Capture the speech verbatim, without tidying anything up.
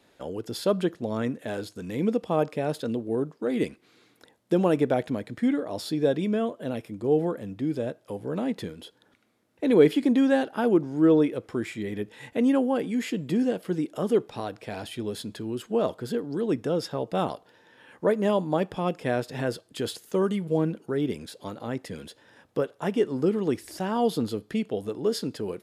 with the subject line as the name of the podcast and the word rating. Then when I get back to my computer, I'll see that email and I can go over and do that over in iTunes. Anyway, if you can do that, I would really appreciate it. And you know what? You should do that for the other podcasts you listen to as well, because it really does help out. Right now, my podcast has just thirty-one ratings on iTunes, but I get literally thousands of people that listen to it